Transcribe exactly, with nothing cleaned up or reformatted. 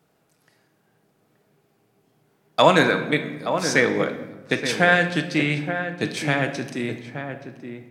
I want to make, I want to say a word. The tragedy, the tragedy, the tragedy.